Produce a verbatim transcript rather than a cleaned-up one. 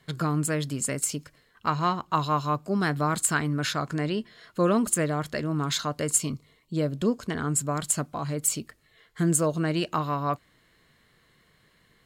Գանձեր դիզեցիք, ահա աղաղակում է վարձային մշակների, որոնք ձեր արտերում աշխատեցին, եւ դուք նրանց վարձը պահեցիք։ Հնձողների աղաղակ